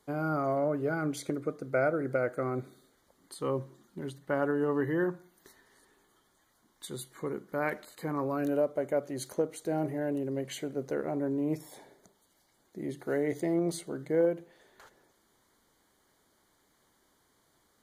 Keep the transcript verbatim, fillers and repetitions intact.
Now, yeah, I'm just going to put the battery back on. So there's the battery over here. Just put it back, kind of line it up. I got these clips down here. I need to make sure that they're underneath these gray things. We're good.